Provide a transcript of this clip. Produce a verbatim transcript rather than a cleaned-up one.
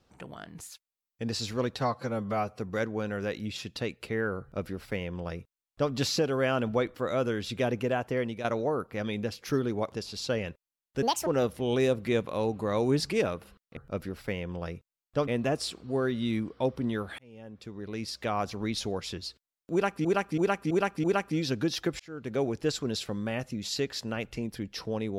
ones. And this is really talking about the breadwinner, that you should take care of your family. Don't just sit around and wait for others. You got to get out there and you got to work. I mean, that's truly what this is saying. The next one of live, give, oh, grow is give of your family. Don't, and that's where you open your hand to release God's resources. We like to, we like to, we like to, we like to, we like to use a good scripture to go with this one. Is from Matthew six, nineteen through twenty-one.